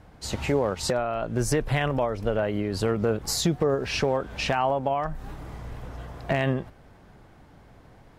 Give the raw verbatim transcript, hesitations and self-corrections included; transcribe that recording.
secure. So, uh, the Zipp handlebars that I use are the super short shallow bar, and